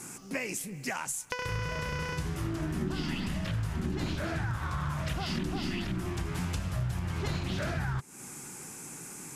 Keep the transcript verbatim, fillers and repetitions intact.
Space dust!